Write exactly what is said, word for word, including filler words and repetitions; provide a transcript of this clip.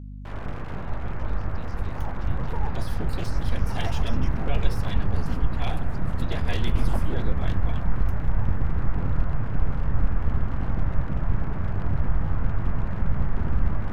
Das vorchristlicher Zeit stammen die Überreste einer Basilika, die der heiligen Sophia geweiht war.